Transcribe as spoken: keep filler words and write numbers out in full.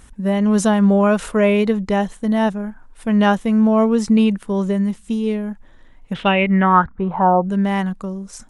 Then was I more afraid of death than ever, for nothing more was needful than the fear, if I had not beheld the manacles.